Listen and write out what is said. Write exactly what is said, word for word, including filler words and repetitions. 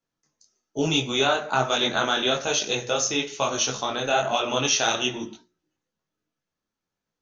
او میگوید اولین عملیاتش احداث یک فاحشهخانه در آلمان شرقی بود.